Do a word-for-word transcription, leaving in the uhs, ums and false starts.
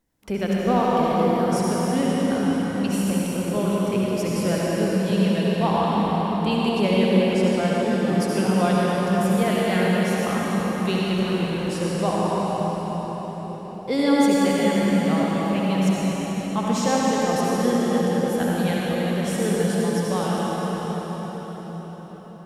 Titta tillbaka i hans förflutna, misstänkt för våldtäkt och sexuellt umgänge med barn. Det indikerar ju också för att Ian skulle ha varit en potentiell gärningsman, vilket han också var. Ian sitter än idag i fängelse. Han försökte ta sig vidare till med hjälp av mediciner som han sparat.